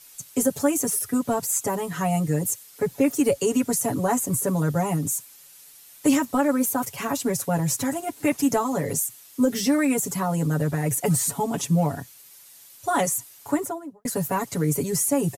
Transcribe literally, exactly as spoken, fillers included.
is a place to scoop up stunning high-end goods for fifty to eighty percent less than similar brands. They have buttery soft cashmere sweaters starting at fifty dollars, luxurious Italian leather bags, and so much more. Plus, Quince only works with factories that use safe,